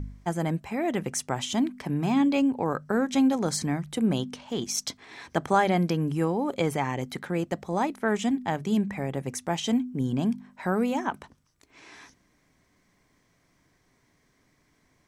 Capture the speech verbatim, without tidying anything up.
as an imperative expression commanding or urging the listener to make haste. The polite ending 요 is added to create the polite version of the imperative expression, meaning hurry up.